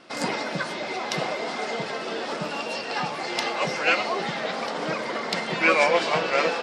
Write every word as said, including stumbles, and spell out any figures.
Up for him. Good all, up for him.